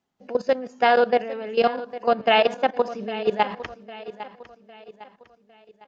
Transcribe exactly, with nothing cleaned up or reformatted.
se puso en estado de rebelión contra esta posibilidad.